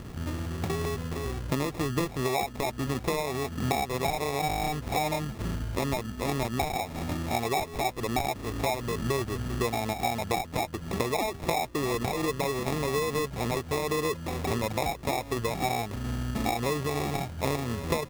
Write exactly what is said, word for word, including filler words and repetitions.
And this is, this is a laptop. You can tell by the ladder lines on them in the, in the mouse. On the right top of the mouse is quite a bit bigger than on the, on the back top. The right top is a native, they were in the river and they flooded it, and the back top is the on. Now those are in a, in such